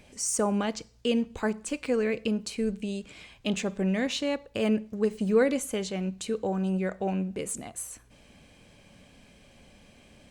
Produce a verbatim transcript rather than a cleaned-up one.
so much, in particular into the entrepreneurship and with your decision to owning your own business.